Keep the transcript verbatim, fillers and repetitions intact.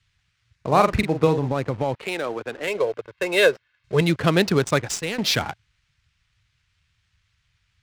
A lot of people build them like a volcano with an angle, but the thing is, when you come into it, it's like a sand shot.